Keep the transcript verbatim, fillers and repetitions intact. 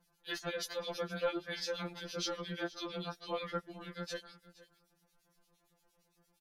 Este Estado Federal es el antecesor directo de la actual República Checa.